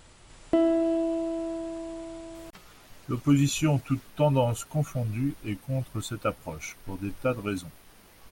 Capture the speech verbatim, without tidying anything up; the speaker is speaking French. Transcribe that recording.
L'opposition toutes tendances confondues est contre cette approche, pour des tas de raisons.